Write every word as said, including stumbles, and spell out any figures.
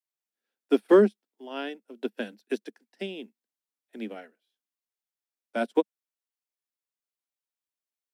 The first line of defense is to contain any virus. That's what